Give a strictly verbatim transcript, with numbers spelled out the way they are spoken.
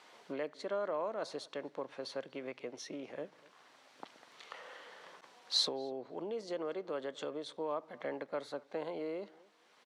Lecturer और assistant professor की vacancy है। सो उन्नीस जनवरी दो हज़ार चौबीस को आप अटेंड कर सकते हैं ये